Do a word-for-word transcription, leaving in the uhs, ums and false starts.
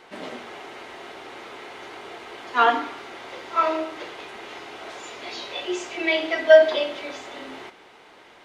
Todd? Um, special days to make the book interesting.